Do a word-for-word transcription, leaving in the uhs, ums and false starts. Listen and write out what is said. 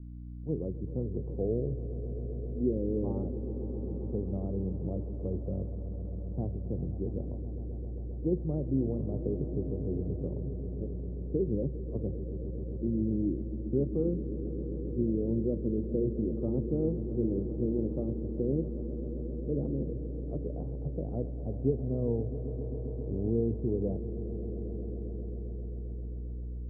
Wait, like because the coal? Yeah, yeah. Hot, because Nani lights the place up. Passes him and gives out. This might be one of my favorite sequences in the film. Trivia. Okay. The stripper, he ends up with his face in the crotch of, and they're swinging across the stage. They got married. Okay, okay. I, I didn't know where she was at.